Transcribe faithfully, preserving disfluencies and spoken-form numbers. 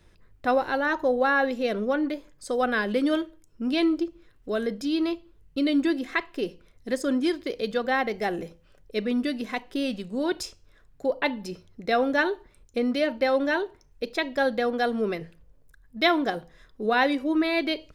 tawa ala ko waawi heen wonde so wonaa leñol ngendi walla diine ina jogi hakke resondirde e jogaade galle eɓe jogi hakkeji gooti ko addi dewgal e nder dewgal e caggal dewgal mumen dewgal waawi humeede